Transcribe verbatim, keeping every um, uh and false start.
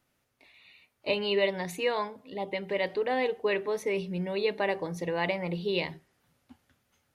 En hibernación, la temperatura del cuerpo se disminuye para conservar energía.